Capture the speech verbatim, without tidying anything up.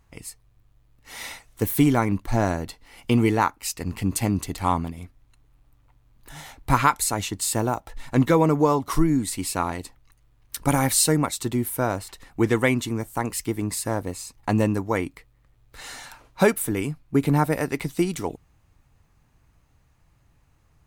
The feline purred in relaxed and contented harmony. "Perhaps I should sell up and go on a world cruise," he sighed. "But I have so much to do first, with arranging the Thanksgiving service and then the wake. Hopefully we can have it at the cathedral."